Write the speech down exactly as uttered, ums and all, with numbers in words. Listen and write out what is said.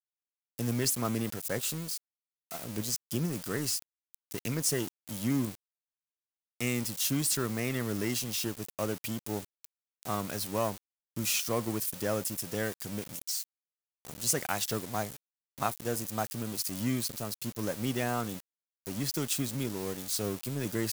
in the midst of my many imperfections, uh, but just give me the grace to imitate you and to choose to remain in relationship with other people um, as well who struggle with fidelity to their commitments. Um, just like I struggle with my, my fidelity to my commitments to you. Sometimes people let me down, and but you still choose me, Lord. And so give me the grace